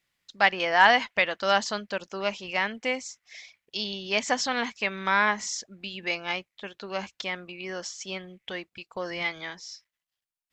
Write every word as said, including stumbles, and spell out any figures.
variedades, pero todas son tortugas gigantes y esas son las que más viven. Hay tortugas que han vivido ciento y pico de años.